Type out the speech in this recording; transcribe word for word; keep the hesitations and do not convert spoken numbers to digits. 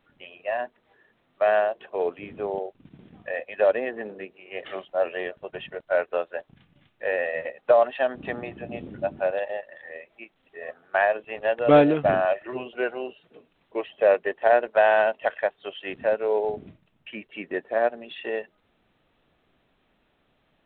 نیت و تولید و اداره زندگی روزمره خودش بپردازه. دانش هم که میدونید بالاخره هیچ مرزی نداره بله. و روز به روز گسترده تر و تخصصی تر و پیچیده تر میشه